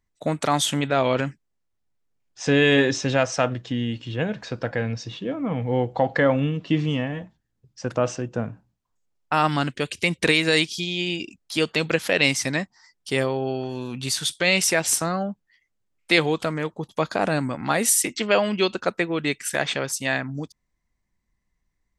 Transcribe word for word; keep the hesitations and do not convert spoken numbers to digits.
Encontrar um filme da hora. Você você já sabe que, que gênero que você tá querendo assistir ou não? Ou qualquer um que vier, você tá aceitando? Ah, mano, pior que tem três aí que, que eu tenho preferência, né? Que é o de suspense, ação, terror também eu curto pra caramba. Mas se tiver um de outra categoria que você achava assim, ah, é muito